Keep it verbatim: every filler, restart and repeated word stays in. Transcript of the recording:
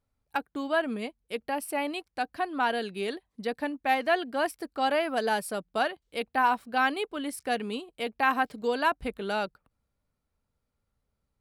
अक्टूबरमे एकटा सैनिक तखन मारल गेल जखन पैदल गस्त करय बला सब पर एकटा अफगानी पुलिसकर्मी एकटा हथगोला फेकलक।